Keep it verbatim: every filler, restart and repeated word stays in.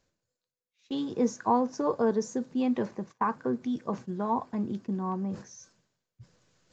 She is also a recipient of the Faculty of Law and Economics.